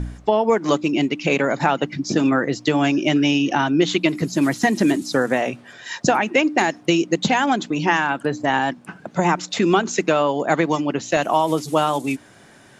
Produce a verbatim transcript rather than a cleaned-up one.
forward-looking indicator of how the consumer is doing in the uh, Michigan Consumer Sentiment Survey. So I think that the, the challenge we have is that perhaps two months ago, everyone would have said all is well. We